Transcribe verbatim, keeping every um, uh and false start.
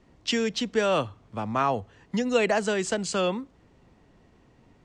Trừ Trippier và Mount, những người đã rời sân sớm.